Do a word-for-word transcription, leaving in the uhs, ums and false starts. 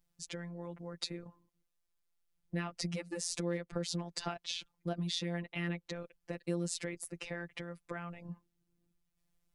during World War Two. Now, to give this story a personal touch, let me share an anecdote that illustrates the character of Browning.